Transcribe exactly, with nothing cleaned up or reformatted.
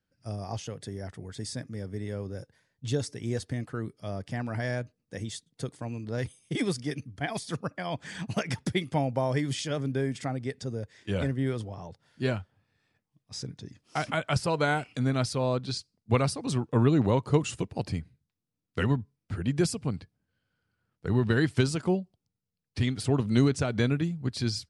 Uh, I'll show it to you afterwards. He sent me a video that just the E S P N crew uh, camera had that he took from them today. He was getting bounced around like a ping pong ball. He was shoving dudes trying to get to the yeah. interview. It was wild. Yeah. I'll send it to you. I, I, I saw that, and then I saw just what I saw was a, a really well-coached football team. They were pretty disciplined. They were very physical. Team that sort of knew its identity, which is